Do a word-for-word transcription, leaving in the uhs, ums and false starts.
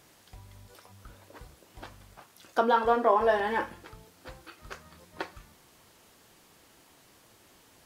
กำลังร้อนๆเลยนะเนี่ย